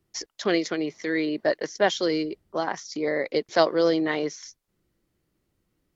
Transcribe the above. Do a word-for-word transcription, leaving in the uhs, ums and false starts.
twenty twenty-three, but especially last year, it felt really nice